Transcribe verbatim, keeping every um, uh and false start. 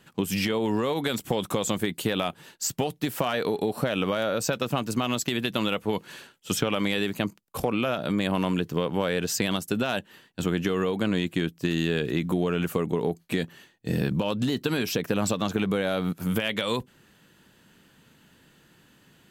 hos Joe Rogans podcast som fick hela Spotify och, och själva. Jag har sett att Framtidsmannen har skrivit lite om det där på sociala medier. Vi kan kolla med honom lite vad, vad är det senaste där. Jag såg att Joe Rogan nu gick ut i, igår eller förrgår och eh, bad lite om ursäkt. Eller han sa att han skulle börja väga upp